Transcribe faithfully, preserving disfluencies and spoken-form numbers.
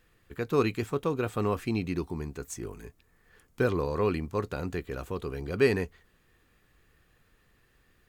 ricercatori che fotografano a fini di documentazione. Per loro l'importante è che la foto venga bene